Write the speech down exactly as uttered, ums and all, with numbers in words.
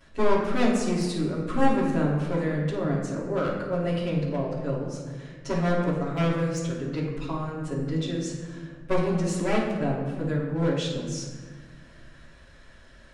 The old prince used to approve of them for their endurance at work when they came to Bald Hills to help with the harvest or to dig ponds and ditches, but he disliked them for their boorishness.